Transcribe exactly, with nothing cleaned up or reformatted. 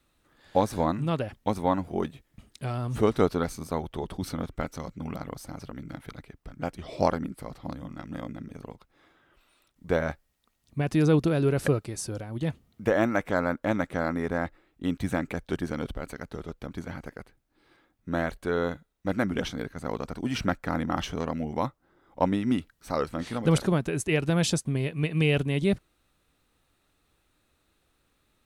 Az van, Na de. az van, hogy um, föltöltöd ezt az autót huszonöt perc alatt nulláról százra mindenféleképpen. Lehet, hogy harminc alatt, ha nagyon nem, nagyon nem megy a dolog. De... Mert hogy az autó előre fölkészül rá, ugye? De ennek, ellen, ennek ellenére én tizenkettő-tizenöt perceket töltöttem, tizenheteket. Mert, mert nem üresen érkezel oda. Tehát úgyis meg kell állni másfél óra múlva, ami mi? száz ötven kilométer. De most komolyan, ezt érdemes ezt mérni egyéb?